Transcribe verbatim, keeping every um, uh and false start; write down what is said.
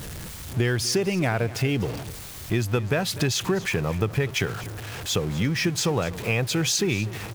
They're sitting at a table is the best description of the picture, so you should select answer C